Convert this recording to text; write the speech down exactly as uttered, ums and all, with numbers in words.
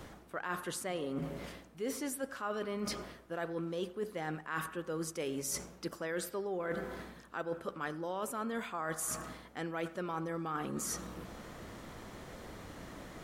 For after saying, "This is the covenant that I will make with them after those days," declares the Lord, "I will put my laws on their hearts and write them on their minds."